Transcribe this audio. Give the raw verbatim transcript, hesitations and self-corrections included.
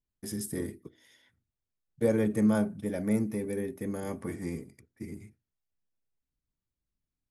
es este, ver el tema de la mente, ver el tema pues de, de,